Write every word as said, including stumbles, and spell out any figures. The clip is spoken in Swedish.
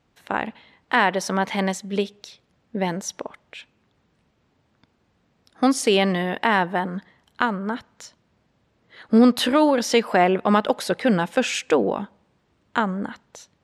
är det som att hennes blick vänds bort. Hon ser nu även annat. Hon tror sig själv om att också kunna förstå annat.